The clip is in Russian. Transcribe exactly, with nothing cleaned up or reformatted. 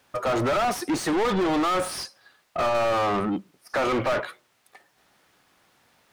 каждый раз. И сегодня у нас, скажем так,